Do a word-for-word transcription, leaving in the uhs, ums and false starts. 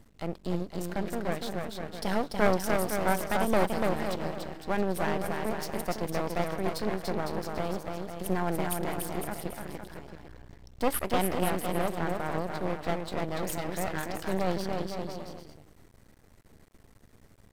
and E is controversial. The whole process is caused by the low back management. One result of which is that the low back region of the lower space is now less densely occupied. This again allows the low front bubble to reject to a low central articulation.